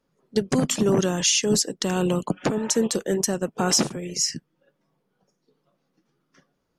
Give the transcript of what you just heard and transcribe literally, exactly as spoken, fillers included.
The bootloader shows a dialog prompting to enter the passphrase.